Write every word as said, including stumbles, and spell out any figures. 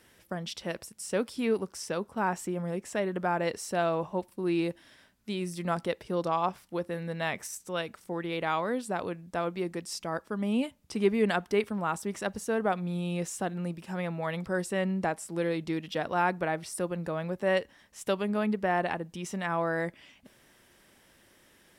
French tips. It's so cute, looks so classy. I'm really excited about it. So hopefully these do not get peeled off within the next like forty-eight hours. That would that would be a good start for me. To give you an update from last week's episode about me suddenly becoming a morning person, that's literally due to jet lag, but I've still been going with it. Still been going to bed at a decent hour.